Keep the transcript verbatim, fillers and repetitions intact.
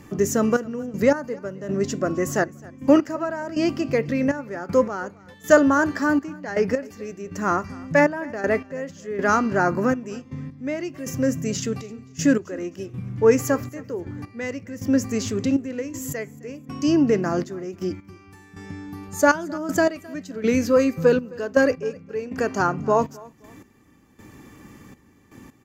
दिसंबर ਨੂੰ ਵਿਆਹ ਦੇ ਬੰਧਨ ਵਿੱਚ ਬੰਦੇ ਸਨ। ਹੁਣ ਖਬਰ ਆ ਰਹੀ ਹੈ ਕਿ ਕੈਟਰੀਨਾ ਵਿਆਹ ਤੋਂ ਬਾਅਦ ਸਲਮਾਨ ਖਾਨ ਦੀ ਟਾਈਗਰ ਥ੍ਰੀ ਦੀ ਥਾਂ ਪਹਿਲਾਂ ਡਾਇਰੈਕਟਰ ਸ਼੍ਰੀ ਰਾਮ ਰਾਘਵਨ ਦੀ ਮੈਰੀ ਕ੍ਰਿਸਮਸ ਦੀ ਸ਼ੂਟਿੰਗ ਸ਼ੁਰੂ ਕਰੇਗੀ। ਉਹ ਇਸ ਹਫ਼ਤੇ ਤੋਂ ਮੈਰੀ ਕ੍ਰਿਸਮਸ ਦੀ ਸ਼ੂਟਿੰਗ ਦੇ ਲਈ ਸੈੱਟ ਤੇ ਟੀਮ ਦੇ ਨਾਲ ਜੁੜੇਗੀ। ਸਾਲ ਦੋ ਹਜ਼ਾਰ ਇੱਕ ਵਿੱਚ ਰਿਲੀਜ਼ ਹੋਈ ਫਿਲਮ ਗਦਰ ਇੱਕ ਪ੍ਰੇਮ ਕਥਾ ਬਾਕਸ